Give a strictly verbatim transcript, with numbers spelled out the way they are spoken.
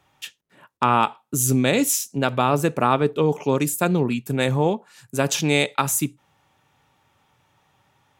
A zmes na báze práve toho chloristanu lítneho začne asi